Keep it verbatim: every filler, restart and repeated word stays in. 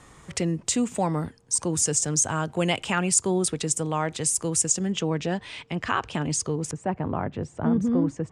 In two former school systems, uh, Gwinnett County Schools, which is the largest school system in Georgia, and Cobb County Schools, the second largest um, mm-hmm. school system.